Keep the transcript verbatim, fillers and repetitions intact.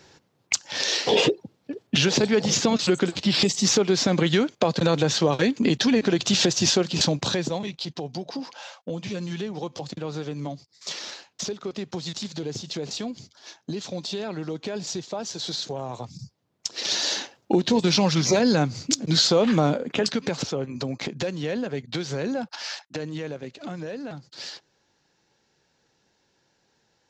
Je salue à distance le collectif Festisol de Saint-Brieuc, partenaire de la soirée, et tous les collectifs Festisol qui sont présents et qui, pour beaucoup, ont dû annuler ou reporter leurs événements. C'est le côté positif de la situation. Les frontières, le local s'effacent ce soir. Autour de Jean Jouzel, nous sommes quelques personnes. Donc Daniel avec deux L, Daniel avec un L,